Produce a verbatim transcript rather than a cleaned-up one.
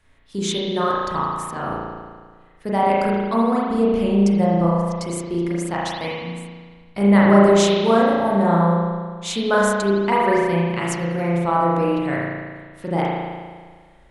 He should not talk so, for that it could only be a pain to them both to speak of such things, and that whether she would or no, she must do everything as her grandfather bade her, for that